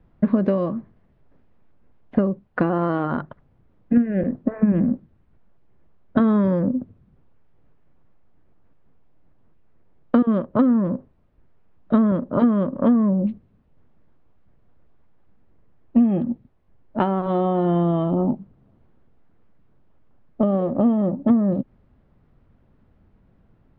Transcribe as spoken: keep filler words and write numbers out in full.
なるほど。そうか。うん、うん、うん、うん、うん、うん、うん、うん、うん。ああ、うん、うん、うん。